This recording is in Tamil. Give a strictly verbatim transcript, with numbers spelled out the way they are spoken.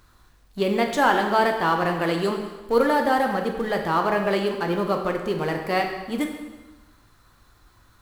எண்ணற்ற அலங்கார தாவரங்களையும் பொருளாதார மதிப்புள்ள தாவரங்களையும் அறிமுகப்படுத்தி வளர்க்க இது